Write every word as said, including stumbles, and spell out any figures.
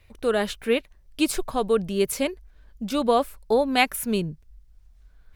যুক্তরাষ্ট্রের কিছু খবর দিয়েছেন জুবফ ও ম্যাক্সমিন।